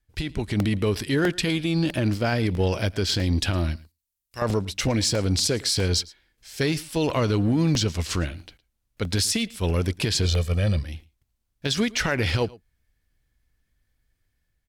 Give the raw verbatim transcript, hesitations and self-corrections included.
People can be both irritating and valuable at the same time. Proverbs twenty-seven six says, "Faithful are the wounds of a friend, but deceitful are the kisses of an enemy." As we try to help